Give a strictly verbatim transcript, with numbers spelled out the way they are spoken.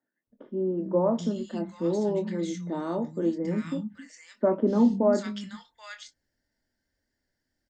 que gostam de que gostam de cachorros e tal, por cachorro e exemplo, tal, por exemplo, só que não só pode que não pode